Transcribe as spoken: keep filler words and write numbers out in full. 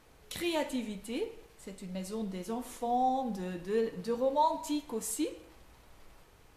créativité. C'est une maison des enfants, de, de, de romantique aussi.